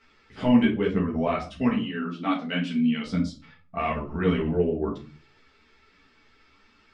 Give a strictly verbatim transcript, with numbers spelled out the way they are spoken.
honed it with over the last twenty years, not to mention, you know, since uh, really World War Two.